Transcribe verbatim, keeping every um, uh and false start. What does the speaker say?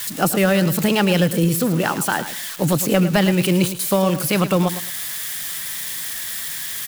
Alltså jag har ju ändå fått hänga med lite i historien så här, och fått se väldigt mycket nytt folk och se vart de